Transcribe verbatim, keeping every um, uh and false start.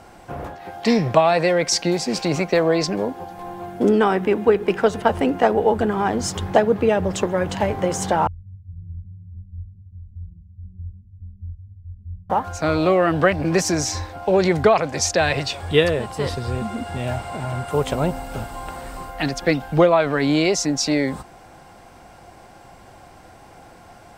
Do you buy their excuses? Do you think they're reasonable? No, because if I think they were organised, they would be able to rotate their staff. So, Laura and Brenton, this is all you've got at this stage? Yeah, That's this it. is it, mm-hmm. yeah, unfortunately. But... And it's been well over a year since you